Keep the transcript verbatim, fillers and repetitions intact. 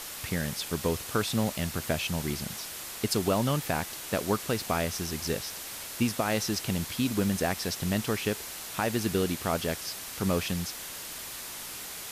appearance for both personal and professional reasons. It's a well-known fact that workplace biases exist. These biases can impede women's access to mentorship, high-visibility projects, promotions,